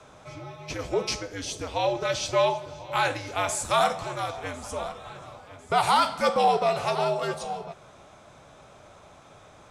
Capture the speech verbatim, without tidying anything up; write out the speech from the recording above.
که حکم اجتهادش را علی اصغر کند امضا به حق باب الحوائج.